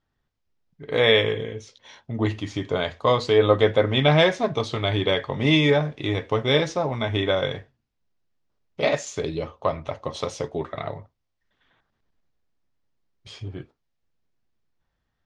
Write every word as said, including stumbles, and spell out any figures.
Es un whiskycito en Escocia. Y en lo que terminas esa, entonces una gira de comida. Y después de esa, una gira de, qué sé yo, cuántas cosas se ocurren a uno.